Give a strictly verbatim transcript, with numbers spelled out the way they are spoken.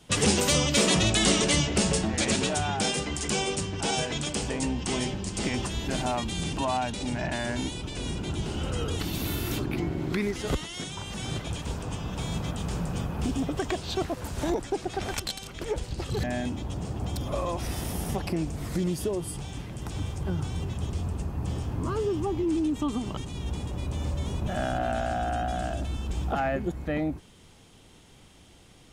Hey, I think we kicked the butt, man. Fucking binis ako. And oh, fucking beanie sauce. What's the fucking beanie sauce on? Uh, I think